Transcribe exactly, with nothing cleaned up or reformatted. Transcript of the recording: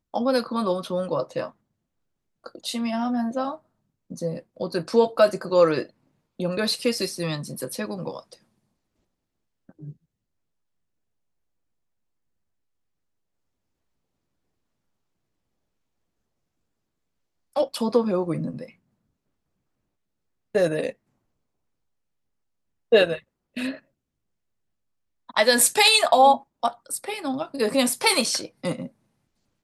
어, 근데 그건 너무 좋은 것 같아요. 그 취미 하면서 이제 어제 부업까지 그거를 연결시킬 수 있으면 진짜 최고인 것 같아요. 음. 어, 저도 배우고 있는데. 네네. 네네. 아, 전 스페인어, 아, 스페인어인가? 그냥 그냥 스페니쉬. 예. 예.